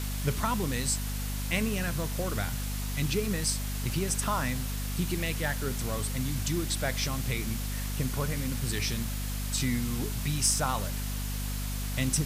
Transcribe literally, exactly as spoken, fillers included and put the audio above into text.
The problem is, any N F L quarterback, and Jameis, if he has time, he can make accurate throws, and you do expect Sean Payton can put him in a position to be solid. And to